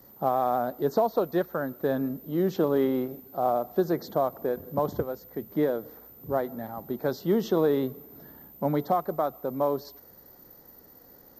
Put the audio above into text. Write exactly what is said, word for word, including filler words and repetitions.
Uh, it's also different than usually a physics talk that most of us could give right now, because usually when we talk about the most